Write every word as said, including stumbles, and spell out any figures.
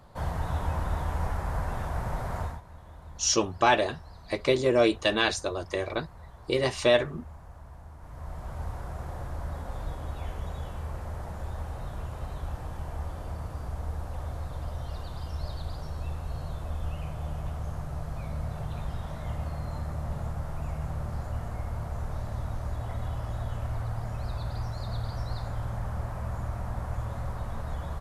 Son pare, aquell heroi tenaç de la terra, era ferm